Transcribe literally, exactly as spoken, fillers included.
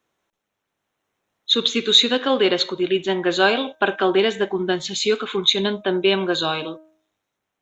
Substitució de calderes que utilitzen gasoil per calderes de condensació que funcionen també amb gasoil.